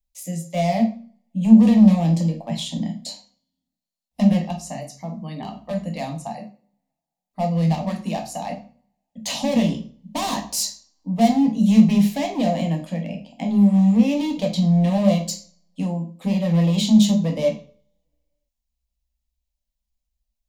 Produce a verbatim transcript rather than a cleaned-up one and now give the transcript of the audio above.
This is there. You wouldn't know until you question it. And the upside's probably not worth the downside. Probably not worth the upside. Totally. But when you befriend your inner critic and you really get to know it, you create a relationship with it,